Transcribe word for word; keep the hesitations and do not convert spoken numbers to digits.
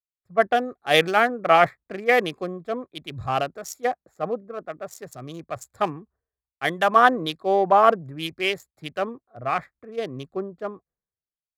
एस्बटन् island राष्ट्रियनिकुञ्जम् इति भारतस्य समुद्रतटस्य समीपस्थम् अण्डमान्निकोबार् द्वीपे स्थितं राष्ट्रियनिकुञ्जम्।